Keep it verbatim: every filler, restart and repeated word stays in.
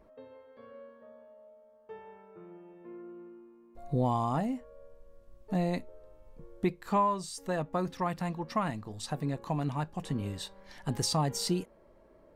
Why? Uh, because they are both right-angled triangles having a common hypotenuse, and the side C